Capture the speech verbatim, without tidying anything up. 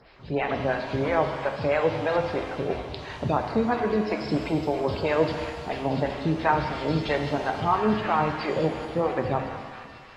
The anniversary of the failed military coup. About two hundred sixty people were killed and more than two thousand injured when the army tried to overthrow the government.